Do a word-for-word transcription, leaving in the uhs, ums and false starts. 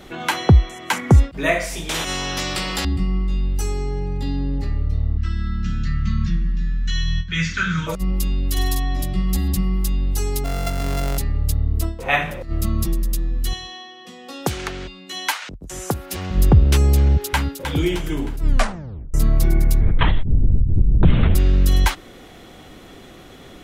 Black Sea. Pastel rose. And Louis blue.